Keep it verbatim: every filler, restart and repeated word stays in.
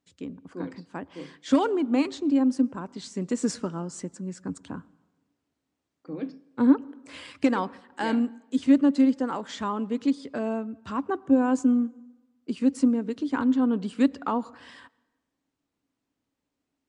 gehen, auf gut, gar keinen Fall. Gut. Schon mit Menschen, die einem sympathisch sind, das ist Voraussetzung, ist ganz klar. Gut. Aha. Genau. Ja. Ähm, ich würde natürlich dann auch schauen, wirklich äh, Partnerbörsen, ich würde sie mir wirklich anschauen und ich würde auch